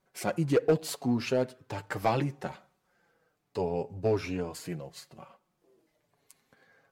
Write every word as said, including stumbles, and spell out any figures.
sa ide odskúšať tá kvalita toho Božieho synovstva.